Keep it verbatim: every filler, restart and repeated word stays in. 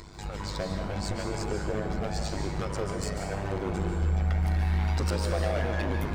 To coś wspaniałego, kiedy